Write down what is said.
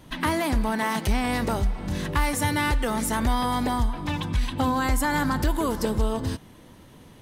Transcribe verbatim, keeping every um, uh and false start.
Alembo na kembo, aisa na donsa momo, o aisa na matukutuko.